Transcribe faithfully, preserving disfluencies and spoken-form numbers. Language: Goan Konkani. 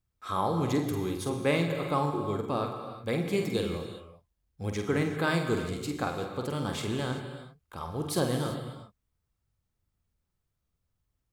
हांव म्हजे धुवेचो बँक अकावंट उगडपाक बँकेंत गेल्लों, म्हजेकडेन कांय गरजेचीं कागदपत्रां नाशिल्ल्यान कामूच जालेंना.